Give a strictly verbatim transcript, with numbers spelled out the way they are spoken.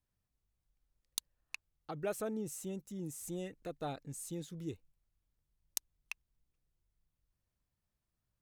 Ablasan ni nsiɛ ti nsiɛ tata nsiɛ so biɛ.